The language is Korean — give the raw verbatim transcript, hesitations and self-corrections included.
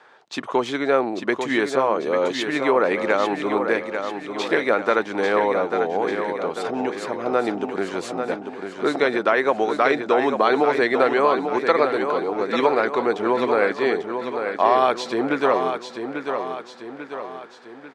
집 거실 그냥 집 매트 위에서 십일 개월 아기랑 노는데 시력이 안 따라주네요라고 이렇게 또 삼육삼 하나님도 보내주셨습니다. 그러니까 이제 나이가 먹 나이 너무 많이 먹어서 아기 나면 못 따라간다니까요. 이왕 날 거면 젊어서 나야지. 아 진짜 힘들더라고요. 진짜 힘들더라고요. 진짜 힘들더라고요. 진짜 힘들.